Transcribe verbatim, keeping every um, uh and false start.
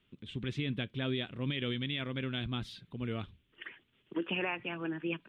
su presidenta Claudia Romero. Bienvenida, Romero, una vez más. ¿Cómo le va? Muchas gracias, buenos días